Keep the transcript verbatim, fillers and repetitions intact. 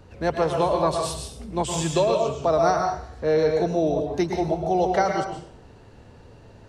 né, para os nossos, nossos idosos do Paraná, é, como tem como colocado